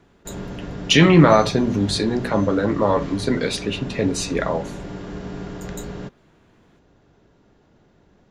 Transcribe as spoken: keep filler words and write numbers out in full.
Jimmy Martin wuchs in den Cumberland Mountains im östlichen Tennessee auf.